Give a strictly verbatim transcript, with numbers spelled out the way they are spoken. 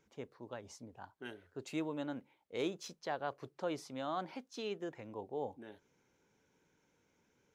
이티에프가 있습니다. 네. 그 뒤에 보면은 H자가 붙어 있으면 해지드 된 거고 네.